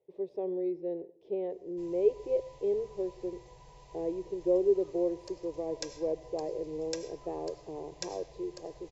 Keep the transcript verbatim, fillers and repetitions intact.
for some reason can't make it in person, uh, you can go to the Board of Supervisors website and learn about uh, how to participate.